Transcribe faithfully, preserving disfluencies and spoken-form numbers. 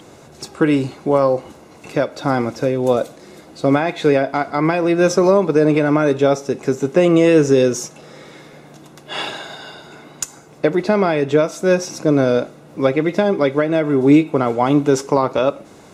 It's pretty well kept time, I'll tell you what. So I'm actually, I, I might leave this alone, but then again I might adjust it, because the thing is, is every time I adjust this, it's gonna, like every time, like right now every week when I wind this clock up,